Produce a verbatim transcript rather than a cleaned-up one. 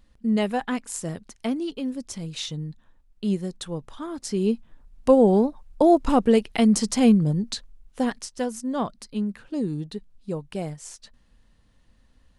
Never accept any invitation, either to a party, ball, or public entertainment that does not include your guest.